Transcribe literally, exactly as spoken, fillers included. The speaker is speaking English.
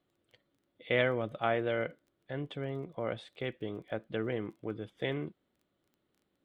Air was either entering or escaping at the rim with a thin